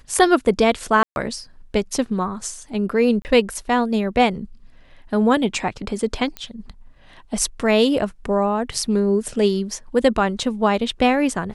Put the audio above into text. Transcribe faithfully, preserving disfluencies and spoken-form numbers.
Some of the dead flowers, bits of moss, and green twigs fell near Ben, and one attracted his attention. A spray of broad, smooth leaves with a bunch of whitish berries on it.